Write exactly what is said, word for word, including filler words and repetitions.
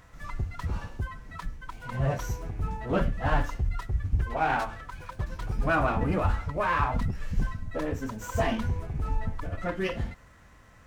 Yes. Look at that. Wow. Wow, wow, we are. Wow. This is insane. Appropriate.